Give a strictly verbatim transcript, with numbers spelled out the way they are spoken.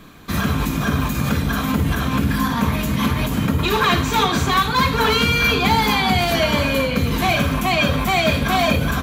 有喊受伤来鼓励耶！